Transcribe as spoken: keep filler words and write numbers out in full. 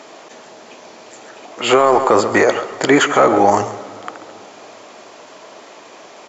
жалко, сбер тришка огонь.